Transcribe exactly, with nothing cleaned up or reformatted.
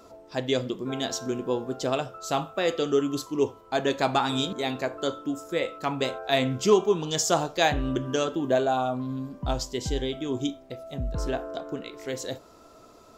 hadiah untuk peminat sebelum dia pecah lah. Sampai tahun dua ribu sepuluh ada khabar angin yang kata Tuface comeback, and Joe pun mengesahkan benda tu dalam uh, stesen radio Hit F M tak silap, tak pun Express F M.